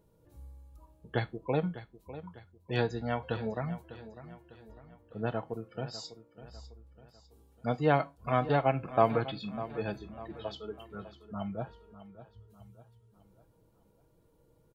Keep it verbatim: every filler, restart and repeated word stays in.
Udah aku klaim, udah aku klaim, udah aku T H C-nya udah ngurang, udah ngurang, udah ngurang. Bentar aku refresh. Nanti ya, nanti akan bertambah di sini T H C-nya di transfer juga nambah, nambah, nambah.